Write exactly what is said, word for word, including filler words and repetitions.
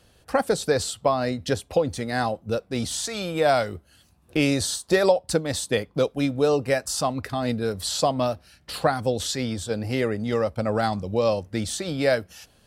Preface this by just pointing out that the C E O is still optimistic that we will get some kind of summer travel season here in Europe and around the world. The C E O